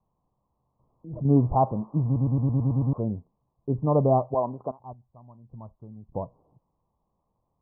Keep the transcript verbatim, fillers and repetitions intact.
These moves happen in streaming. It's not about, well, I'm just going to add someone into my streaming spot.